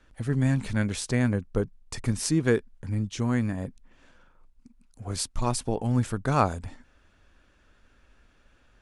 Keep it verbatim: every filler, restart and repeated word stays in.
Every man can understand it, but to conceive it and enjoin it was possible only for God.